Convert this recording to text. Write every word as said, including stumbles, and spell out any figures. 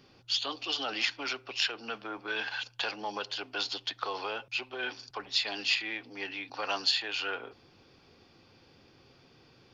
Stąd uznaliśmy, że potrzebne byłyby termometry bezdotykowe, żeby policjanci mieli gwarancję, że